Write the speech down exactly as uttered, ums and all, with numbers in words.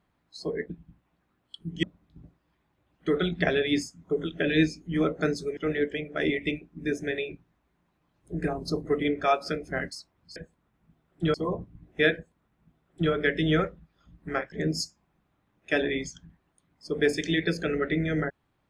So it gives total calories, total calories you are consuming micronutrient by eating this many grams of protein, carbs and fats. So here you are getting your macronutrients calories. So basically it is converting your